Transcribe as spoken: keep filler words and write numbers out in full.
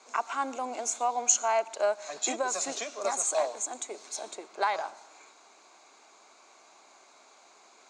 Abhandlungen ins Forum schreibt. Äh, ein Typ? Über ist das ein Typ oder ja, ist das eine Frau? Das ist ein Typ, das ist ein Typ, leider.